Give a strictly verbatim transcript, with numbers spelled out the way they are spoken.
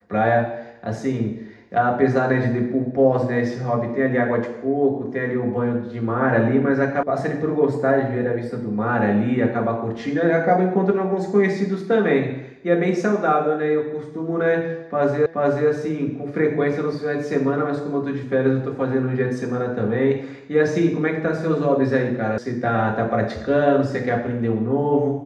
praia, assim, apesar, né, de ter pool pós, né, esse hobby tem ali água de coco, tem ali o banho de mar ali, mas acaba sendo por gostar de ver a vista do mar ali, acaba curtindo e acaba encontrando alguns conhecidos também. E é bem saudável, né? Eu costumo, né, fazer, fazer assim com frequência nos finais de semana, mas como eu tô de férias, eu tô fazendo no dia de semana também. E assim, como é que tá seus hobbies aí, cara? Você tá, tá praticando, você quer aprender um novo?